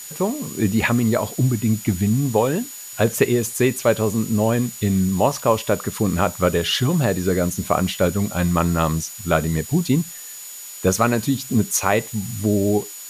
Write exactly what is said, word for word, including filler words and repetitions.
Die haben ihn ja auch unbedingt gewinnen wollen. Als der E S C zweitausendneun in Moskau stattgefunden hat, war der Schirmherr dieser ganzen Veranstaltung ein Mann namens Wladimir Putin. Das war natürlich eine Zeit, wo